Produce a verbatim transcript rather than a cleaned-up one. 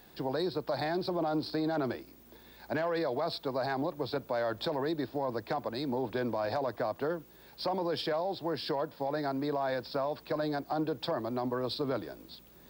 Is at the hands of an unseen enemy. An area west of the hamlet was hit by artillery before the company moved in by helicopter. Some of the shells were short, falling on My Lai itself, killing an undetermined number of civilians.